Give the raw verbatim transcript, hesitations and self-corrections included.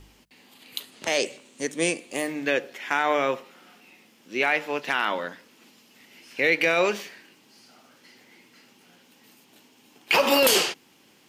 Hey, it's me in the tower of the Eiffel Tower. Here it goes. Kaboom!